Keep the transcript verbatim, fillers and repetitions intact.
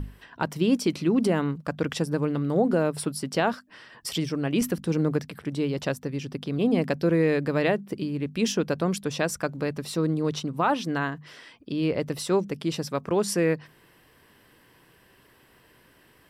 ответить людям, которых сейчас довольно много в соцсетях, среди журналистов тоже много таких людей, я часто вижу такие мнения, которые говорят или пишут о том, что сейчас как бы это все не очень важно, и это все такие сейчас вопросы